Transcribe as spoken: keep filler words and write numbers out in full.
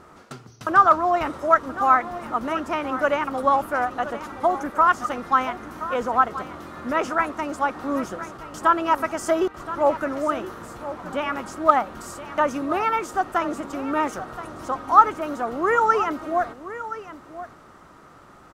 Another really important part of maintaining good animal welfare at the poultry processing plant is auditing, measuring things like bruises, stunning efficacy, broken wings, damaged legs, because you manage the things that you measure. So auditing is a really important